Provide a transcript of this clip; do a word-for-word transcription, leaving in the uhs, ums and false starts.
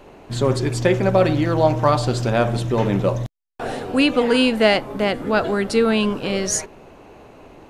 So it's, it's taken about a year-long process to have this building built. We believe that, that what we're doing is